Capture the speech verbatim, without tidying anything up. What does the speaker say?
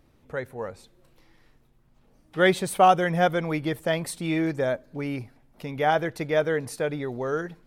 Pray for us. Gracious Father in heaven, we give thanks to you that we can gather together and study your word.